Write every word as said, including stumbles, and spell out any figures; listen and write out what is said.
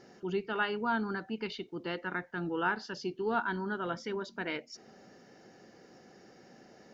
Deposita l'aigua en una pica xicoteta rectangular se situa en una de les seues parets.